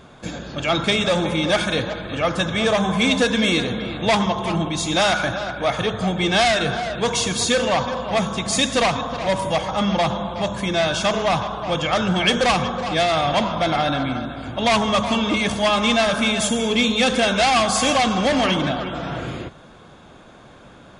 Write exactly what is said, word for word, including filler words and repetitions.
واجعل كيده في نحره، واجعل تدبيره في تدميره. اللهم اقتله بسلاحه واحرقه بناره، واكشف سره واهتك ستره، وافضح أمره واكفنا شره، واجعله عبرة يا رب العالمين. اللهم كن لإخواننا في سورية ناصرا ومعينا.